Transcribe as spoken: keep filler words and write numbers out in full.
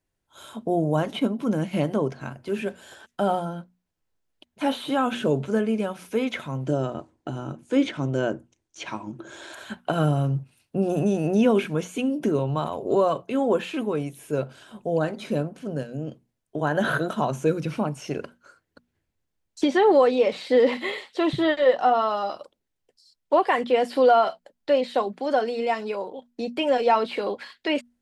我完全不能 handle 它，就是呃，它需要手部的力量非常的呃非常的强，呃，你你你有什么心得吗？我因为我试过一次，我完全不能玩的很好，所以我就放弃了。其实我也是，就是呃，我感觉除了对手部的力量有一定的要求，